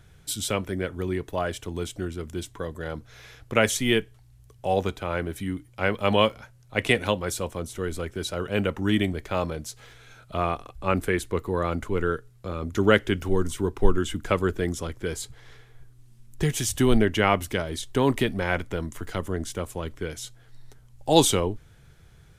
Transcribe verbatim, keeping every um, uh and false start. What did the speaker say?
This is something that really applies to listeners of this program, but I see it all the time. If you, I'm, I'm a, I can't help myself on stories like this. I end up reading the comments uh, on Facebook or on Twitter um, directed towards reporters who cover things like this. They're just doing their jobs, guys. Don't get mad at them for covering stuff like this. Also,